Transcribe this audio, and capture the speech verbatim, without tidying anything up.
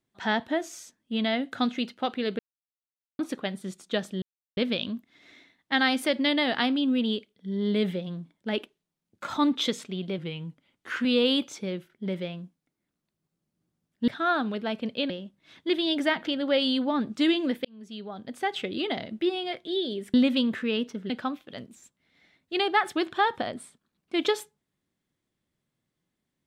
purpose, you know, contrary to popular consequences to just living. And I said, no, no, I mean really living, like consciously living, creative living. Calm with like an inner, living exactly the way you want, doing the things you want, et cetera. You know, being at ease, living creatively, confidence. You know, that's with purpose. So just